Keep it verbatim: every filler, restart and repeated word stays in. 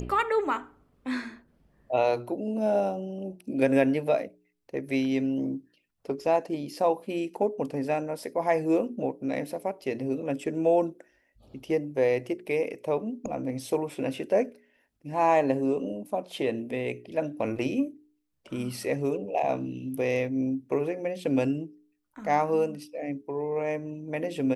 Có, đúng không ạ? Ờ, cũng, ơ, gần gần như vậy. Tại vì, ừm, thực ra thì sau khi code một thời gian nó sẽ có hai hướng, một là em sẽ phát triển theo hướng là chuyên môn, thì thiên về thiết kế hệ thống, làm thành solution architect. Thứ hai là hướng phát triển về kỹ năng quản lý, Ờ, thì sẽ hướng làm về project management, ờ. cao hơn thì sẽ thành program management.